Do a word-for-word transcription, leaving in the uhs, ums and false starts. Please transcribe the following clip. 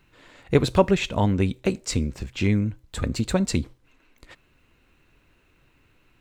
It was published on the eighteenth of June twenty twenty.